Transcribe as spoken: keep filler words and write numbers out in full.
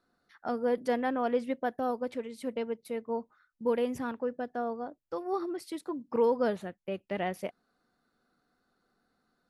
अगर general knowledge भी पता होगा छोटे छोटे बच्चे को, बूढ़े इंसान को भी पता होगा, तो वो हम इस चीज को ग्रो कर सकते हैं एक तरह से।